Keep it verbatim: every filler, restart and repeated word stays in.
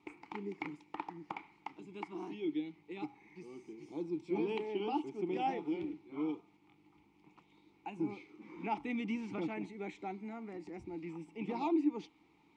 Also das war... See you again. Ja. Okay. Also tschüss. Tschüss. Macht's gut. Geil. Ja. Also, nachdem wir dieses wahrscheinlich überstanden haben, werde ich erstmal dieses... Wir haben es überstanden.